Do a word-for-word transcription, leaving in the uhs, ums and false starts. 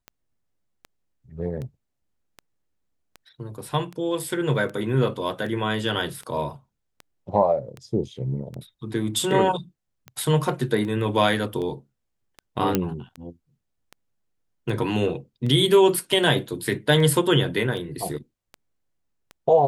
ね。なんか散歩をするのがやっぱ犬だと当たり前じゃないですか。はい。そうですよね。で、うちの、その飼ってた犬の場合だと、あの、うん。なんかもう、リードをつけないと絶対に外には出ないんですあ、よ。